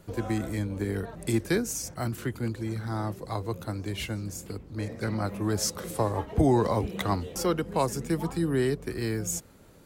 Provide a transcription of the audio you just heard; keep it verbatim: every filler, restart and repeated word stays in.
to be in their eighties and frequently have other conditions that make them at risk for a poor outcome. So the positivity rate is